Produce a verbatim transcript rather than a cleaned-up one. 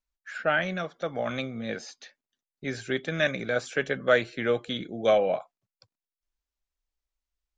"Shrine of the Morning Mist" is written and illustrated by Hiroki Ogawa.